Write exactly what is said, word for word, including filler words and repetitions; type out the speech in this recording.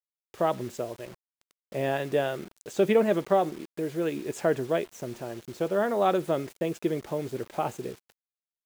problem solving. And um, so if you don't have a problem, there's really, it's hard to write sometimes. And so there aren't a lot of um, Thanksgiving poems that are positive.